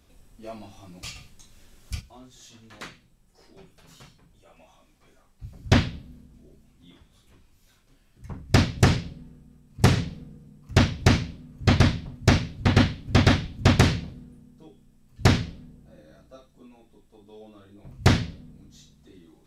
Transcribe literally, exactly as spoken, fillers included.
ヤマハの安心のクオリティヤマハのペダルをいい音する。と、えー、アタックの音と同なりのムチっていう音。